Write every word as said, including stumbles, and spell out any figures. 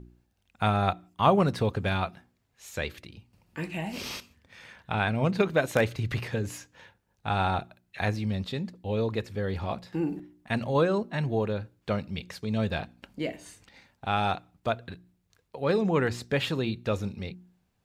Uh, I want to talk about safety. Okay. Uh, and I want to talk about safety because, uh, as you mentioned, oil gets very hot. Mm. And oil and water don't mix. We know that. Yes. Uh, but oil and water especially doesn't mix